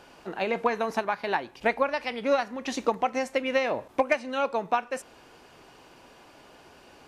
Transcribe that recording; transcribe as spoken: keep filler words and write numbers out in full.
ahí le puedes dar un salvaje like. Recuerda que me ayudas mucho si compartes este video, porque si no lo compartes